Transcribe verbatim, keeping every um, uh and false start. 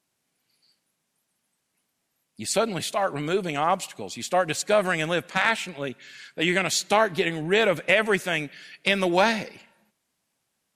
You suddenly start removing obstacles. You start discovering and live passionately that you're going to start getting rid of everything in the way.